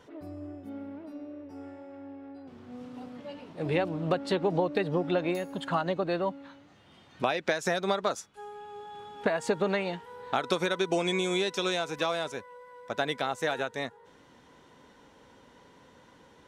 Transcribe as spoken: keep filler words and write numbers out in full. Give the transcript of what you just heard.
भैया बच्चे को बहुत तेज भूख लगी है, कुछ खाने को दे दो। भाई पैसे हैं तुम्हारे पास? पैसे तो नहीं है। अरे तो फिर अभी बोनी नहीं हुई है, चलो यहाँ से, जाओ यहाँ से, पता नहीं कहाँ से आ जाते हैं।